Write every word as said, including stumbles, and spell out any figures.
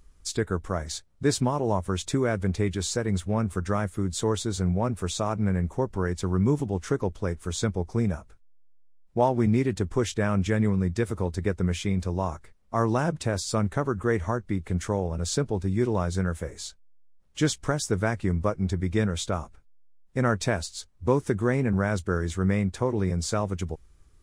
Sticker price. This model offers two advantageous settings, one for dry food sources and one for sodden, and incorporates a removable trickle plate for simple cleanup. While we needed to push down, genuinely difficult to get the machine to lock, our lab tests uncovered great heartbeat control and a simple to utilize interface. Just press the vacuum button to begin or stop. In our tests, both the grain and raspberries remained totally unsalvageable.